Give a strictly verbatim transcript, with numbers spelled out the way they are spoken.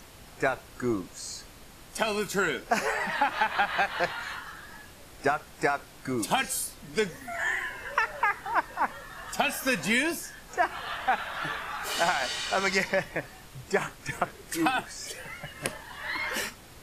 Duck goose. Tell the truth. Duck, duck, goose. Touch the... Touch the juice? All right, I'm again. Duck, duck, goose.